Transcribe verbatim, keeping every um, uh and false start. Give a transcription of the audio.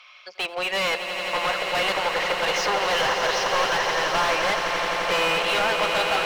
Sí, muy de, como es un baile como que se presumen las personas en el baile, eh, y vas a encontrar también